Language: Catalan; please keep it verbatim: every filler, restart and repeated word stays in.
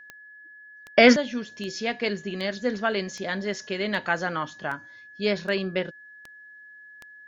És de justícia que els diners dels valencians es queden a casa nostra i es reinverteixin.